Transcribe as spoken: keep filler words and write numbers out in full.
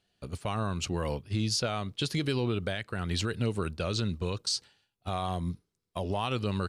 the firearms world. He's, um, just to give you a little bit of background, he's written over a dozen books. Um, a lot of them are